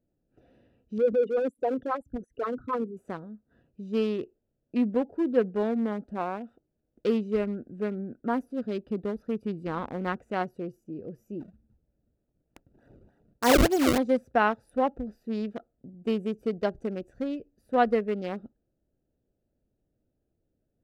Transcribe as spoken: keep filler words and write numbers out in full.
J'ai rejoint STEM-Class parce qu'en grandissant, j'ai eu beaucoup de bons mentors et je veux m'assurer que d'autres étudiants ont accès à ceux-ci aussi. À l'avenir, j'espère soit poursuivre des études d'optométrie, soit devenir